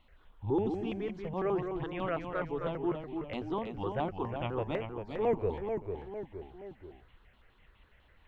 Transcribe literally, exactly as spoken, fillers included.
হো চি মিন চহৰৰ স্থানীয় ৰাস্তাৰ বজাৰবোৰ এজন বজাৰ কৰ্তাৰ বাবে স্বৰ্গ।